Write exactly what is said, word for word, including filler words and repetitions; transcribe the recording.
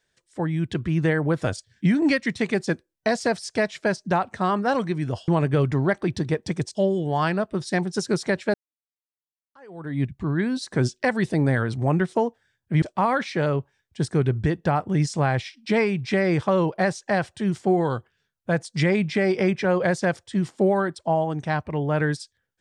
for you to be there with us. You can get your tickets at S F Sketch Fest dot com. That'll give you the, you want to go directly to get tickets, whole lineup of San Francisco Sketch Fest. I order you to peruse because everything there is wonderful. If you our show, just go to bit.ly slash JJHoSF twenty-four. That's J J H O S F twenty-four. It's all in capital letters.